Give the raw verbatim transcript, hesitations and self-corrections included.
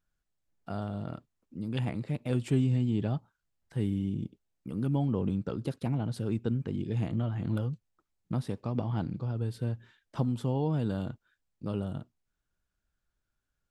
uh, những cái hãng khác, lờ giê hay gì đó, thì những cái món đồ điện tử chắc chắn là nó sẽ uy tín, tại vì cái hãng đó là hãng lớn, nó sẽ có bảo hành, có a bê xê, thông số hay là gọi là